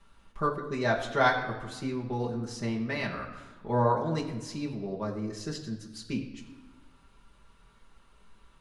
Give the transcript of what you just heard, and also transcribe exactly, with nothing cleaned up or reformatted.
perfectly abstract or perceivable in the same manner, or are only conceivable by the assistance of speech.